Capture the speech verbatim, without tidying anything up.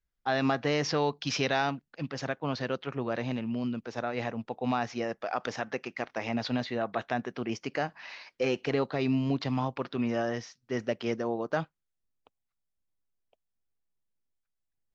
Además de eso, quisiera empezar a conocer otros lugares en el mundo, empezar a viajar un poco más y a, a pesar de que Cartagena es una ciudad bastante turística, eh, creo que hay muchas más oportunidades desde aquí, desde Bogotá.